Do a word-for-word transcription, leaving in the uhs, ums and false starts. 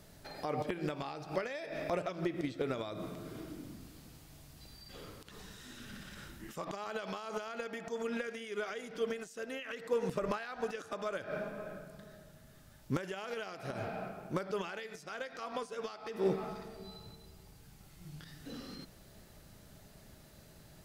और फिर नमाज पढ़े और हम भी पीछे नमाज। फ़क़ाल मा ज़ाल बिकुमुल्लज़ी रअयतु मिन सनीइकुम, फरमाया मुझे खबर है, मैं जाग रहा था, मैं तुम्हारे इन सारे कामों से वाकिफ हूँ।